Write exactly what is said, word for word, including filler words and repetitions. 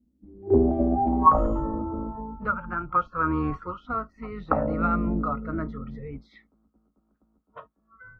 Dobar dan, poštovani slušalci, želi vam Gordana Đurđević.